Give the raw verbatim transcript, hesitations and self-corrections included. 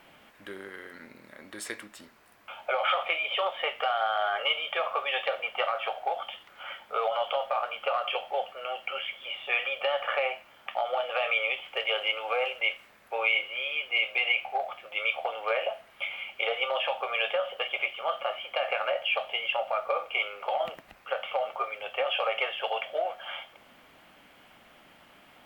de, de cet outil? Alors Short Edition, c'est un éditeur communautaire de littérature courte. Euh, on entend par littérature courte, nous, tout ce qui se lit d'un trait en moins de vingt minutes, c'est-à-dire des nouvelles, des poésies, des B D courtes ou des micro-nouvelles. Et la dimension communautaire, c'est parce qu'effectivement, c'est un site internet, short edition point com, qui est une grande plateforme communautaire sur laquelle se retrouvent